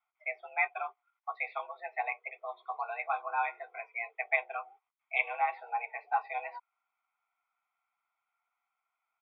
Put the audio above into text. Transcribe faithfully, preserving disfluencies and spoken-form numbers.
si es un metro o si son buses eléctricos, como lo dijo alguna vez el presidente Petro en una de sus manifestaciones.